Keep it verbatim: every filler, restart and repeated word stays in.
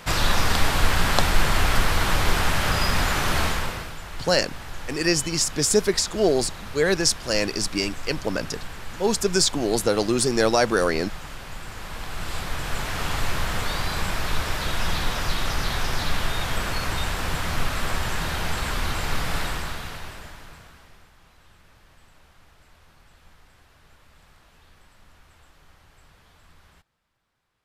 Plan, and it is the specific schools where this plan is being implemented. Most of the schools that are losing their librarian